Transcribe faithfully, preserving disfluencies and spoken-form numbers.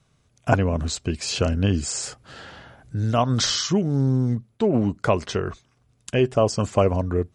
anyone who speaks Chinese. Nanshung Tu culture, eight thousand five hundred